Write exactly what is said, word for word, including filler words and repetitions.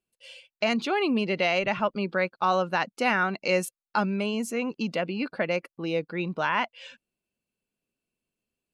And joining me today to help me break all of that down is amazing E W critic Leah Greenblatt.